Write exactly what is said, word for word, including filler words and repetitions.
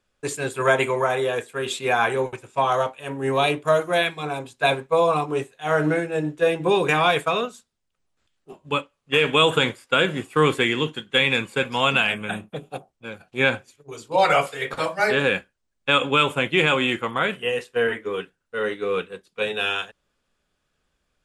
Listeners to Radical Radio three C R, you're with the Fire Up Emery Way program. My name's David Ball and I'm with Aaron Moon and Dean Borg. How are you, fellas? Well, yeah, well, thanks, Dave. You threw us there. You looked at Dean and said my name. and uh, Yeah. It was right off there, comrade. Yeah. Uh, well, thank you. How are you, comrade? Yes, very good. Very good. It's been uh,